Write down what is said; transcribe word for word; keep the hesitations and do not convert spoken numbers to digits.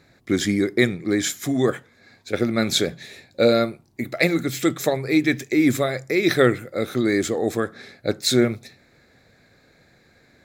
plezier in, lees voor, zeggen de mensen. Uh, ik heb eindelijk het stuk van Edith Eva Eger uh, gelezen over het... Uh,